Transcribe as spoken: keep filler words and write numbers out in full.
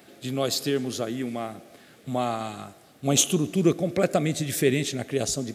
de nós termos aí uma, uma, uma estrutura completamente diferente na criação de